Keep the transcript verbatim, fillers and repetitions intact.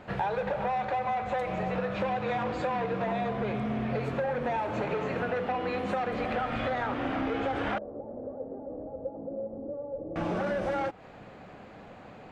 And look at Marco Martens, is he going to try the outside of the hairpin? He's thought about it, is he going to nip on the inside as he comes down? It doesn't...